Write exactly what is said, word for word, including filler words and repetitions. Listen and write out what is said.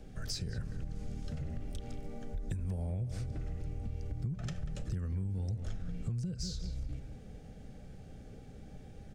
parts here involve oop, the removal of this.